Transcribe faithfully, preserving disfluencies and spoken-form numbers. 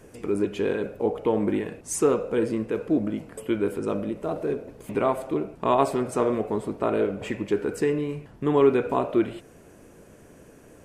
unsprezece octombrie să prezinte public studiul de fezabilitate, draftul, astfel încât să avem o consultare și cu cetățenii. Numărul de paturi